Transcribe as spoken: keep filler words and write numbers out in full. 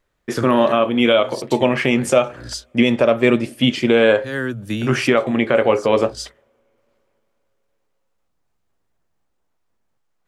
riescono a venire a co- tua conoscenza, diventa davvero difficile riuscire a comunicare qualcosa.